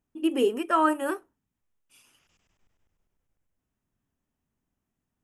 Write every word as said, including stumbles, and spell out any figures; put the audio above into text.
đi biển với tôi nữa.